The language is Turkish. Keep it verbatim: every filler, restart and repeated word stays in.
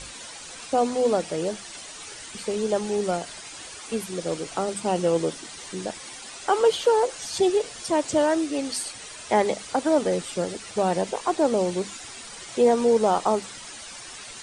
Şu an Muğla'dayım. İşte yine Muğla, İzmir olur, Antalya olur ikisinde. Ama şu an şehir çerçevem geniş. Yani Adana'da yaşıyorum bu arada. Adana olur. Yine Muğla, Antalya.